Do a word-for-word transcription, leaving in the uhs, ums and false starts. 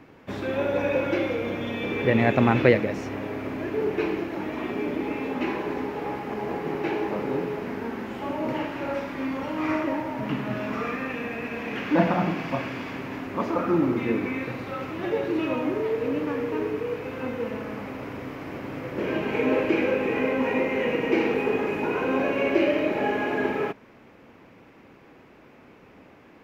Dan ini temanku ya guys. Kok satu gitu?